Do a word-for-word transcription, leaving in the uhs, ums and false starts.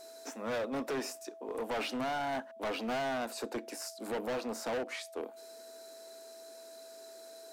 Ну, то есть важна, важна все-таки важно сообщество.